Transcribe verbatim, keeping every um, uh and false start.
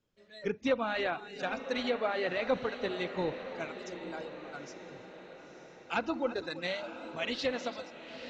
കൃത്യമായ ശാസ്ത്രീയമായ രേഖപ്പെടുത്തലിലേക്കോ കടന്നു ചെല്ലില്ല എന്നുള്ളതാണ് സത്യം. അതുകൊണ്ട് തന്നെ മനുഷ്യനെ സംബന്ധിച്ച്